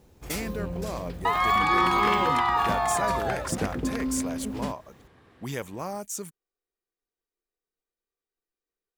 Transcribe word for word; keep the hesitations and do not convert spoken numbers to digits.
And our blog at cyberx dot tech slash blog. We have lots of